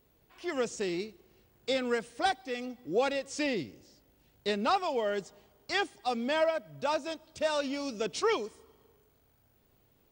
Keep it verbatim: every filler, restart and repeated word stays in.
accuracy in reflecting what it sees. In other words, if a mirror doesn't tell you the truth,